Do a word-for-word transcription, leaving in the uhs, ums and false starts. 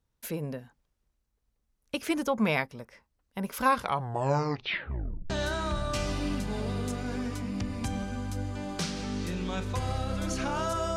vinden. Ik vind het opmerkelijk. En ik vraag aan Maartje.